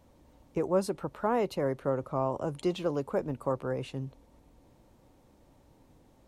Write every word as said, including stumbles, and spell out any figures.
It was a proprietary protocol of Digital Equipment Corporation.